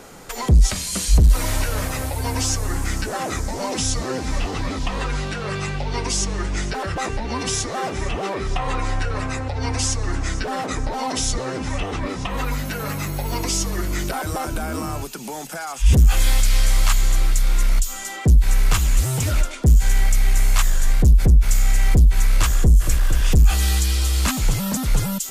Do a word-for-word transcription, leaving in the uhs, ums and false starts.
Die line, die line with the boom pow.